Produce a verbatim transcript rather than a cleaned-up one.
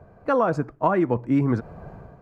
Minkälaiset aivot ihmiset